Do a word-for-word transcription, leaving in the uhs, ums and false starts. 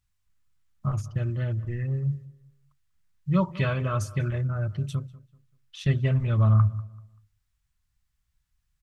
Askerlerdi. Yok ya, öyle askerlerin hayatı çok şey gelmiyor bana.